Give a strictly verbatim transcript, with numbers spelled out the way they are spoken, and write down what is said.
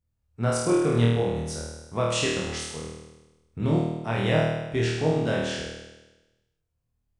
Насколько мне помнится, вообще-то мужской. Ну, а я пешком дальше.